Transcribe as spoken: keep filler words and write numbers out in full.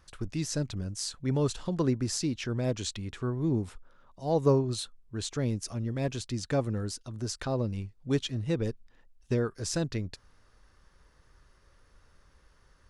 With these sentiments, we most humbly beseech your majesty to remove all those restraints on your majesty's governors of this colony which inhibit their assenting to